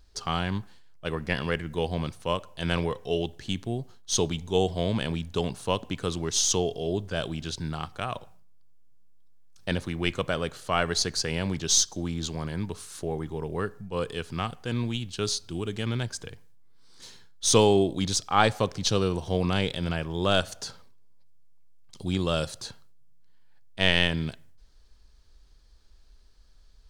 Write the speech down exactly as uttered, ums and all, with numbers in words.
time, like we're getting ready to go home and fuck, and then we're old people, so we go home and we don't fuck because we're so old that we just knock out. And if we wake up at like five or six a.m., we just squeeze one in before we go to work. But if not, then we just do it again the next day. So we just eye fucked each other the whole night, and then I left. We left, and